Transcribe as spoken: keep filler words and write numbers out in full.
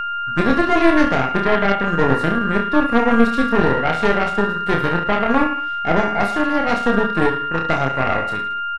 বিরোধী দলীয় নেতা পিটার ডাটন বলেছেন, মৃত্যুর খবর নিশ্চিত হলে রাশিয়ার রাষ্ট্রদূতকে ফেরত পাঠানো এবং অস্ট্রেলিয়ার রাষ্ট্রদূতকে প্রত্যাহার করা উচিত।